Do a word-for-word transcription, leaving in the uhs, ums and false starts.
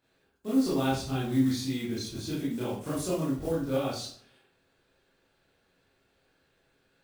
When was the last time we received a specific note from someone important to us